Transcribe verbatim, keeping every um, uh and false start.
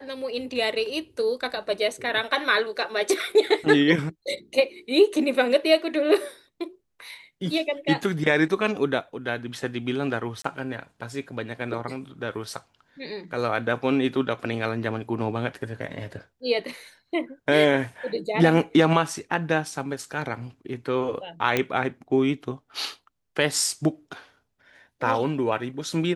nemuin diare itu, kakak baca sekarang kan malu kak bacanya. Iya. Kayak, ih gini banget ya aku dulu. Ih, Iya kan kak? itu di hari itu kan udah udah bisa dibilang udah rusak kan ya. Pasti kebanyakan orang tuh udah rusak. Mm-mm. Kalau ada pun itu udah peninggalan zaman kuno banget gitu kayaknya tuh. Iya tuh. Eh, Udah jarang. yang yang masih ada sampai sekarang itu Apa? aib-aibku itu Facebook Oh, tahun dua ribu sembilan.